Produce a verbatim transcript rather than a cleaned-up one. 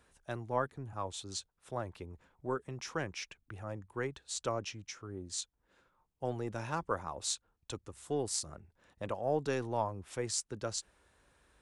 and Larkin houses flanking were entrenched behind great stodgy trees. Only the Happer house took the full sun, and all day long faced the dust.